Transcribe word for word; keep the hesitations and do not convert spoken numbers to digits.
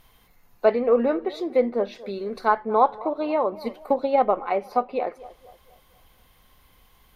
Bei den Olympischen Winterspielen traten Nordkorea und Südkorea beim Eishockey als